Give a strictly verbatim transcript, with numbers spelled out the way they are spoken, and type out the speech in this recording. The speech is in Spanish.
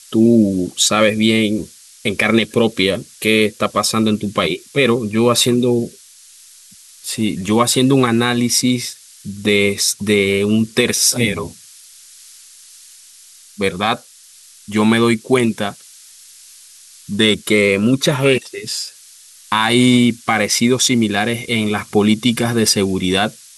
tú sabes bien en carne propia qué está pasando en tu país, pero yo haciendo, sí, yo haciendo un análisis desde un tercero, ¿verdad? Yo me doy cuenta de que muchas veces hay parecidos similares en las políticas de seguridad